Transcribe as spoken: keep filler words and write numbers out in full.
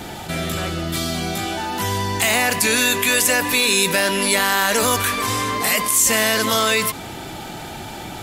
Erdő közepében járok, egyszer majd